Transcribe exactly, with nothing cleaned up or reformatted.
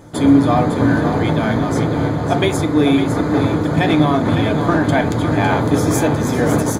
Two is auto tuner, three diagnostic. Uh, basically, basically, depending on the uh, printer type that you have, this is set to zero.